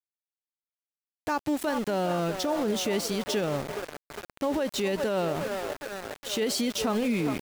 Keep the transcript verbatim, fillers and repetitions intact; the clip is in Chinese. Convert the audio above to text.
大部分的中文学习者都会觉得学习成语